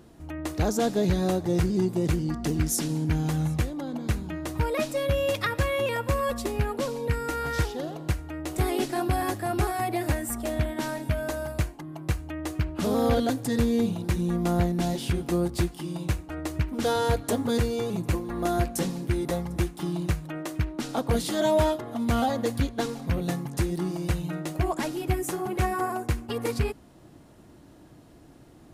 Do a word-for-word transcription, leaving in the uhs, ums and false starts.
Ta zagaya gari gari ta yi suna. Kulatari abar yabo ce gumna. Ta yi kama kama da hasken rana. Kulatari ni ma na shigo ciki. Ga tambari kun matan gidan biki. Akwai shirawa amma da kiɗan kulatari. Ko a gidan suna ita ce